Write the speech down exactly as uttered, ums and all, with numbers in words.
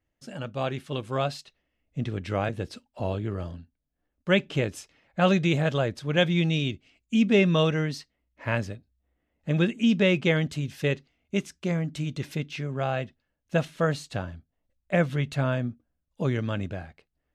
and a body full of rust into a drive that's all your own. Brake kits, L E D headlights, whatever you need, eBay Motors has it. And with eBay Guaranteed Fit, it's guaranteed to fit your ride the first time, every time, or your money back.